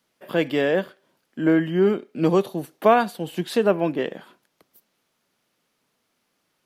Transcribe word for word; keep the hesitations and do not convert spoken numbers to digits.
Après-guerre, le lieu ne retrouve pas son succès d'avant-guerre.